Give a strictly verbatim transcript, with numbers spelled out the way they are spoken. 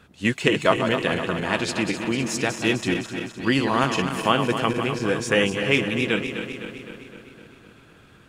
U K government and Her Majesty the Queen stepped in to relaunch and fund the companies that saying, hey, we need a...